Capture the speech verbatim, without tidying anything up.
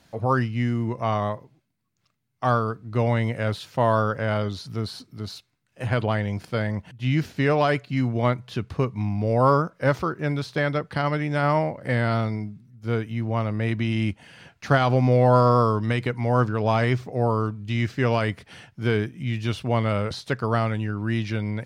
where you uh, are going as far as this this headlining thing. Do you feel like you want to put more effort into stand-up comedy now, and that you want to maybe travel more or make it more of your life? Or do you feel like that you just want to stick around in your region